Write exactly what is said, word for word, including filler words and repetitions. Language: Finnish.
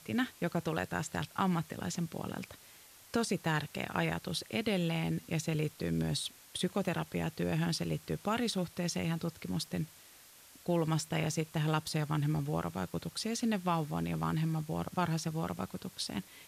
viestinä, joka tulee taas täältä ammattilaisen puolelta. Tosi tärkeä ajatus edelleen ja se liittyy myös psykoterapiatyöhön, se liittyy parisuhteeseen ihan tutkimusten kulmasta ja sitten tähän lapsen ja vanhemman vuorovaikutukseen sinne vauvan ja vanhemman vuoro, varhaisen vuorovaikutukseen.